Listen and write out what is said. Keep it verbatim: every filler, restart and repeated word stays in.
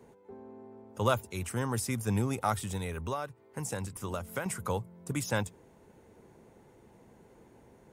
The left atrium receives the newly oxygenated blood and sends it to the left ventricle to be sent